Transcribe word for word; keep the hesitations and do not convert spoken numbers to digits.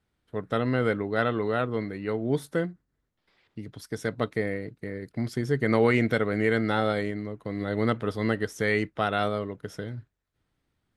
transportarme de lugar a lugar donde yo guste y pues que sepa que, que, ¿cómo se dice? Que no voy a intervenir en nada ahí, ¿no? Con alguna persona que esté ahí parada o lo que sea.